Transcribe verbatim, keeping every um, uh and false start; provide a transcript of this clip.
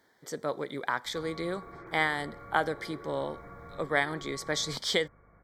It's about what you actually do, and other people around you, especially kids,